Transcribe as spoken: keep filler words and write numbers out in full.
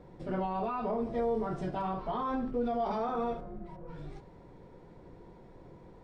प्रभावा भवन्तो मक्षता पान्तु नमः।